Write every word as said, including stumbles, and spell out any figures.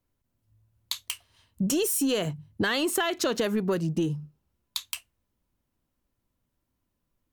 Dis year na inside church everybody dey